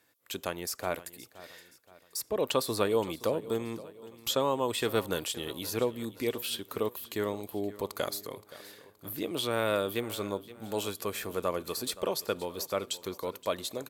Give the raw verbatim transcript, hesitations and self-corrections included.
czytanie z kartki. Sporo czasu zajęło mi to, bym przełamał się wewnętrznie i zrobił pierwszy krok w kierunku podcastu. Wiem, że wiem, że no, może to się wydawać dosyć proste, bo wystarczy tylko odpalić